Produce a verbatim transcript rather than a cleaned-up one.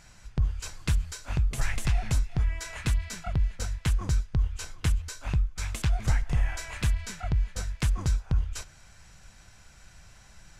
Right there.